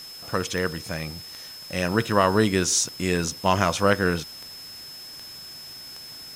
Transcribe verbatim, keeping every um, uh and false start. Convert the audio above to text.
approach to everything. And Ricky Rodriguez is Blumhouse Records.